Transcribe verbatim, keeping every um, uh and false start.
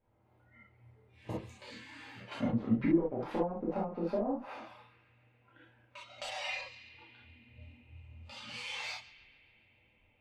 Some beautiful font to top this off.